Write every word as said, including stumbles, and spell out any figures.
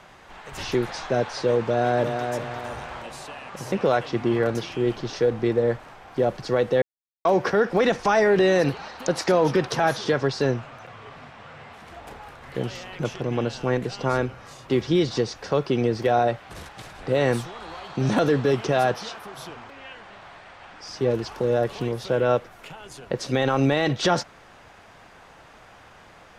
Shoot, that's so bad. I think he'll actually be here on the streak. He should be there. Yup, it's right there. Oh, Kirk, way to fire it in. Let's go. Good catch, Jefferson. Gonna put him on a slant this time. Dude, he is just cooking his guy. Damn. Another big catch. See how this play action will set up. It's man on man. Just